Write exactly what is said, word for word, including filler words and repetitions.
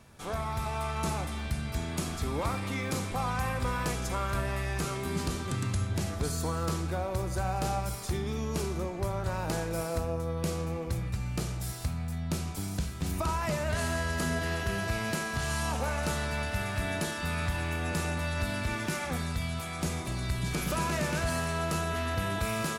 To occupy my time. This one goes out to the one I love. Fire. Fire.